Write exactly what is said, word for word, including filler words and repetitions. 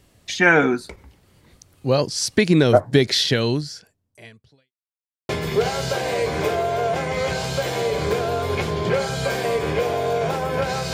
shows. Well, speaking of big shows and play.